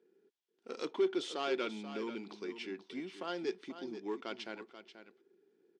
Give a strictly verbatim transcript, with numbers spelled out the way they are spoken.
A quick aside on nomenclature, do you find that people who work on China